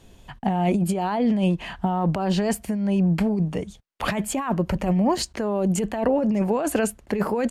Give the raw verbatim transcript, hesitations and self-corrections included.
идеальной, божественной Буддой. Хотя бы потому, что детородный возраст приходит